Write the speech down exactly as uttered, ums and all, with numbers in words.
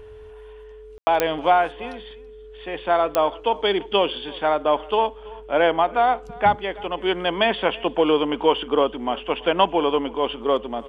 παρεμβάσεις σε σαράντα οκτώ περιπτώσεις, σε σαράντα οκτώ ρέματα, κάποια εκ των οποίων είναι μέσα στο πολεοδομικό συγκρότημα, στο στενό πολεοδομικό συγκρότημα